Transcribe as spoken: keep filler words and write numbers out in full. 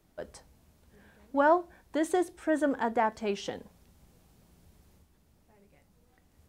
Well, this is prism adaptation.